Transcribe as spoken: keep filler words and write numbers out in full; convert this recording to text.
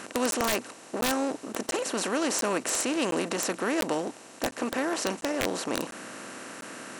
it was like, well, the taste was really so exceedingly disagreeable that comparison fails me.